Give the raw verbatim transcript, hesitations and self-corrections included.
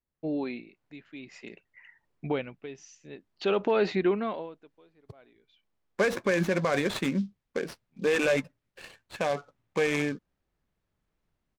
Uy, difícil. Bueno, pues eh, solo puedo decir uno o te puedo decir varios. Pues pueden ser varios, sí. Pues de la, o sea, pues